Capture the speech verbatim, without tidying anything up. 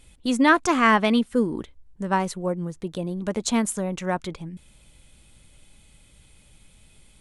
He's not to have any food, the vice warden was beginning, but the chancellor interrupted him.